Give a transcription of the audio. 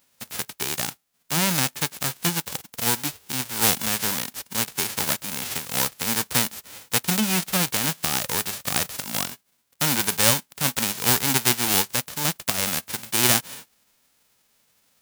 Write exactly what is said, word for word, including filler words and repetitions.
data. Biometrics are physical or behavioral measurements like facial recognition or fingerprints that can be used to identify or describe someone. Under the bill, companies or individuals that collect biometric data